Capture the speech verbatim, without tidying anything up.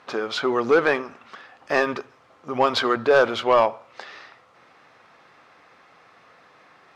relatives who were living and the ones who are dead as well.